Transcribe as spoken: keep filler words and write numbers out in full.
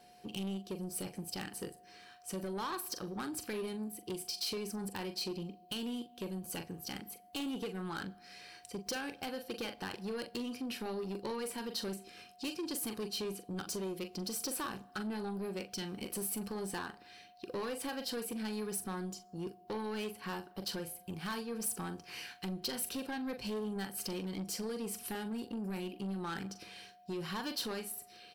in any given circumstances. So the last of one's freedoms is to choose one's attitude in any given circumstance, any given one. So don't ever forget that. You are in control. You always have a choice. You can just simply choose not to be a victim. Just decide, I'm no longer a victim. It's as simple as that. You always have a choice in how you respond. You always have a choice in how you respond. And just keep on repeating that statement until it is firmly ingrained in your mind. You have a choice.